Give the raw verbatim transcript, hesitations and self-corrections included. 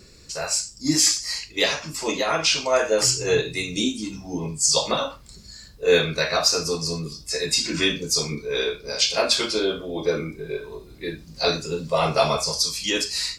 Das ist, wir hatten vor Jahren schon mal das, äh, den Medienhuren Sommer. Ähm, da gab es dann so, so ein Titelbild mit so einer äh, Strandhütte, wo dann äh, wir alle drin waren, damals noch zu viert.